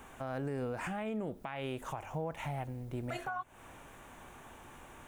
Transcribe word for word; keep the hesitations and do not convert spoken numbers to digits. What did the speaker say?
หรือให้หนูไปขอโทษแทนดีไหมคะ